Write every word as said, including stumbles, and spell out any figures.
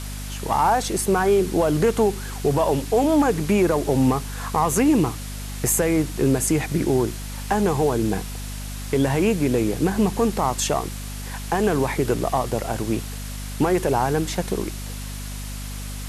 وعاش إسماعيل والدته وبقوا أمة كبيرة وأمة عظيمة. السيد المسيح بيقول أنا هو الماء اللي هيجي ليا مهما كنت عطشان، أنا الوحيد اللي أقدر أرويك، مية العالم مش هترويك.